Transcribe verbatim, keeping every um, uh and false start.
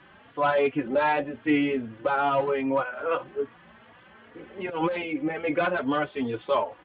It's like His Majesty is bowing. You know, may, may, may God have mercy on your soul.